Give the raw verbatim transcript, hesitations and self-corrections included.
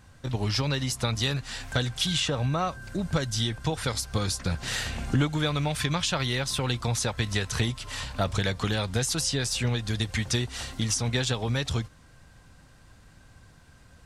Journaliste indienne Palki Sharma Upadhyay pour First Post. Le gouvernement fait marche arrière sur les cancers pédiatriques. Après la colère d'associations et de députés, il s'engage à remettre